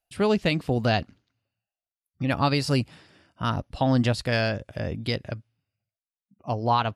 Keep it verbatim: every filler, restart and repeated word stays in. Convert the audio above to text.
was really thankful that, you know, obviously uh, Paul and Jessica uh, get a, a lot of